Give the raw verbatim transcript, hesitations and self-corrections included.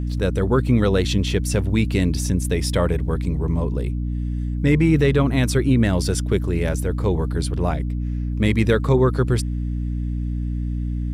that their working relationships have weakened since they started working remotely. Maybe they don't answer emails as quickly as their coworkers would like. Maybe their coworker pers-